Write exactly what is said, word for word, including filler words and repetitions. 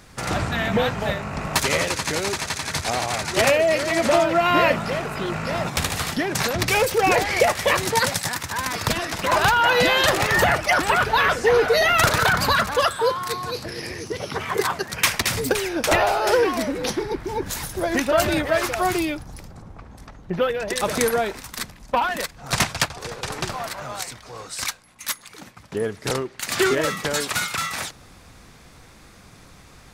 That's it. Get it, Scoop. Uh, get it, take a full ride. Get it, Scoop. Get it. Get it, Scoop. Ghost ride. Oh, yeah. Right in front of you, right in front of you. He's going up to your right. Behind it. That was too close. Get him, Coop. Get him, Coop.